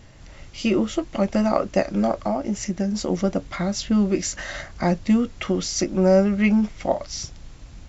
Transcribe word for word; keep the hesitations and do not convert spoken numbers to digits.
he also pointed out that not all incidents over the past few weeks are due to signalling faults